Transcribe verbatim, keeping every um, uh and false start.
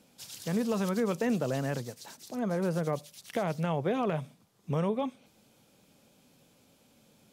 ja nüüd laseme kõigepealt endale energiat. Paneme ühesõnaga käed näo peale, mõnuga.